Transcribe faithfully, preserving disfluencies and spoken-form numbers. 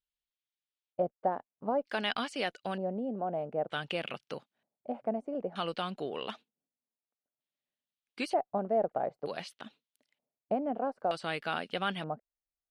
Että vaikka ne asiat on jo niin moneen kertaan kerrottu, ehkä ne silti halutaan kuulla. Kyse on vertaistuesta. Ennen raskausaikaa ja vanhemmaksi